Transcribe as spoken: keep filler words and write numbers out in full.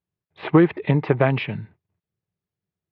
Swift intervention.